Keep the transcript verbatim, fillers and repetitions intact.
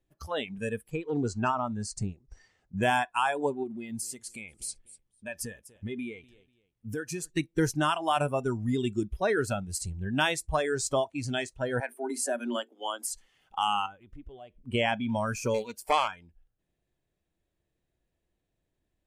claimed that if Caitlin was not on this team, that Iowa would win six games. That's it. Maybe eight. They're just, they, there's not a lot of other really good players on this team. They're nice players. Stalky's a nice player, had forty-seven like once. Uh, people like Gabby Marshall, it's fine.